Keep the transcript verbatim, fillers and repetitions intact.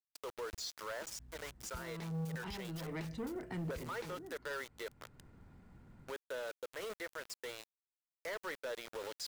the word stress and anxiety um, interchangeably. And but my book, they're very different. With the, the main difference being everybody will experience